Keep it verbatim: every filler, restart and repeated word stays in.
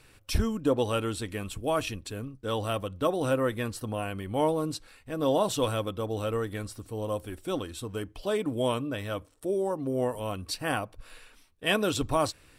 two doubleheaders against Washington. They'll have a doubleheader against the Miami Marlins, and they'll also have a doubleheader against the Philadelphia Phillies. So they played one. They have four more on tap, and there's a possibility